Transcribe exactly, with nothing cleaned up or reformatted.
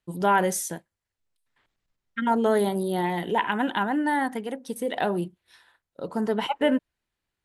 ضفدعة لسه. سبحان الله يعني. لا، عمل عملنا تجارب كتير قوي. كنت بحب